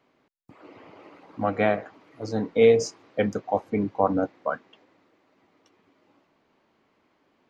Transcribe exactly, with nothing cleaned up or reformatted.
Maguire was an ace at the Coffin Corner punt.